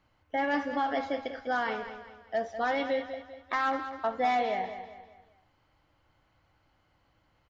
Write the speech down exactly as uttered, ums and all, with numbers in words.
Peru's population declined as Mali moved out of the area.